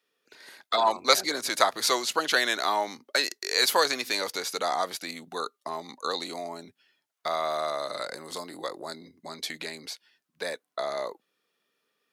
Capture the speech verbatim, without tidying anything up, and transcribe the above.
Um, Um, let's and get into the topic. So spring training. Um, I- as far as anything else that stood out, obviously you worked um early on, uh, and it was only what one, one, two games that uh